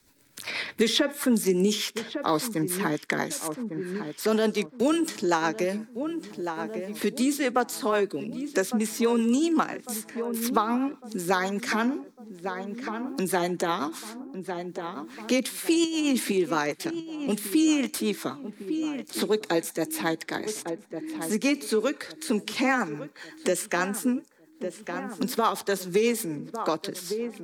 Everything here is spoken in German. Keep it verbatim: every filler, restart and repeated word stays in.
Wir schöpfen sie nicht aus dem Zeitgeist, sondern die Grundlage für diese Überzeugung, dass Mission niemals Zwang sein kann und sein darf, geht viel, viel weiter und viel tiefer zurück als der Zeitgeist. Sie geht zurück zum Kern des Ganzen, und zwar auf das Wesen Gottes.